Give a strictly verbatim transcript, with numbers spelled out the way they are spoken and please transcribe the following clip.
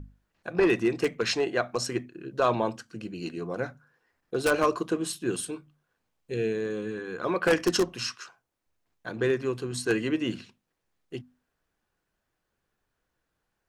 Yani belediyenin tek başına yapması daha mantıklı gibi geliyor bana. Özel halk otobüsü diyorsun. Ee, ama kalite çok düşük. Yani belediye otobüsleri gibi değil. E,